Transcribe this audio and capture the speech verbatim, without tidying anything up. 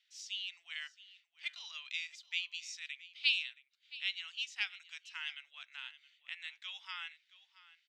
scene where Piccolo is babysitting Pan, and, you know, he's having a good time and whatnot, and then Gohan